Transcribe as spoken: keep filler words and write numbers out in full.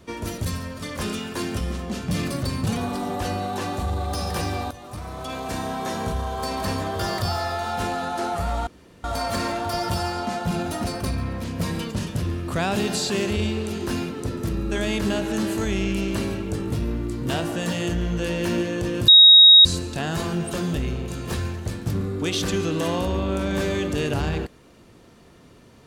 Crowded city, there ain't nothing free, nothing in this town for me. Wish to the Lord that I